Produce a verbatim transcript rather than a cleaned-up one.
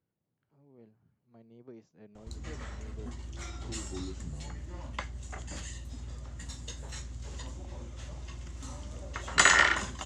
Oh well, my neighbor is a noisiest neighbor.